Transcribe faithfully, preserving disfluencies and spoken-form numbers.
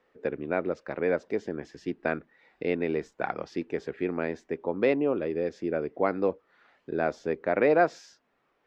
terminar las carreras que se necesitan en el estado. Así que se firma este convenio, la idea es ir adecuando las eh, carreras